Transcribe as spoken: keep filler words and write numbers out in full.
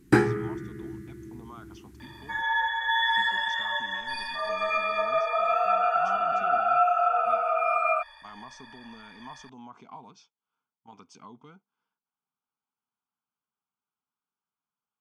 Mastodon-app van de makers van Tweetbot. Tweetbot bestaat niet meer, want dat mag niet meer van Elon Musk. Maar Mastodon, uh, in Mastodon mag je alles, want het is open.